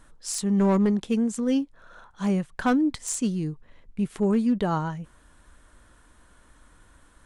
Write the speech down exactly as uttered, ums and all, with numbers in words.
Sir Norman Kingsley, I have come to see you before you die.